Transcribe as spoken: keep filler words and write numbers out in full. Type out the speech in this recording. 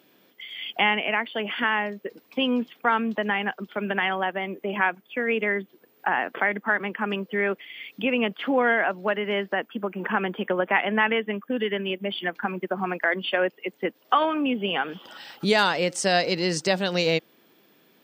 And it actually has things from the nine from the nine eleven. They have curators, uh, fire department coming through, giving a tour of what it is that people can come and take a look at. And that is included in the admission of coming to the Home and Garden Show. It's it's its own museum. Yeah, it's uh, it is definitely a